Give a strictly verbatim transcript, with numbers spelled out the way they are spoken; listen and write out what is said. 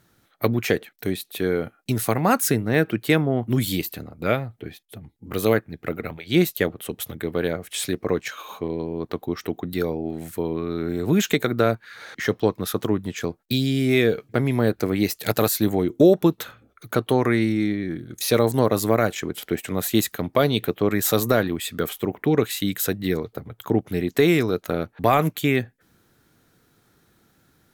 обучать. То есть э, информации на эту тему, ну, есть она, да, то есть там образовательные программы есть. Я вот, собственно говоря, в числе прочих э, такую штуку делал в вышке, когда еще плотно сотрудничал. И помимо этого есть отраслевой опыт, который все равно разворачивается. То есть у нас есть компании, которые создали у себя в структурах си икс-отделы. Там это крупный ритейл, это банки,